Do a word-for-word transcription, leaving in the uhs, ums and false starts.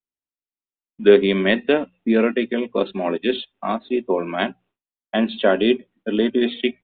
There he met the theoretical cosmologist R. C. Tolman and studied relativistic